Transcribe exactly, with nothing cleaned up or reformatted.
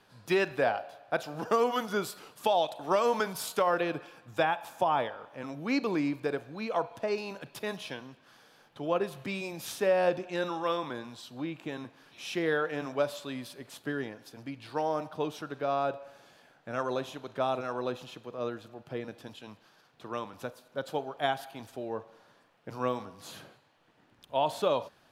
did that. That's Romans' fault. Romans started that fire. And we believe that if we are paying attention to what is being said in Romans, we can share in Wesley's experience and be drawn closer to God and our relationship with God and our relationship with others if we're paying attention to Romans. That's, that's what we're asking for in Romans. Also,